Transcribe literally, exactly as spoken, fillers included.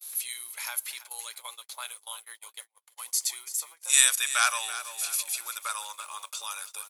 if you have people like on the planet longer, you'll get more points too and stuff like that. Yeah, if they battle, if, if you win the battle on the on the planet, then